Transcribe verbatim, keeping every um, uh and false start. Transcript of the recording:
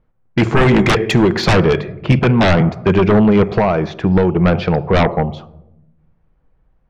Before you get too excited, keep in mind that it only applies to low-dimensional problems.